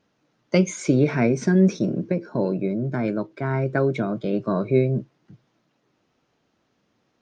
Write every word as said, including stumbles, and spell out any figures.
的士喺新田碧豪苑第六街兜左幾個圈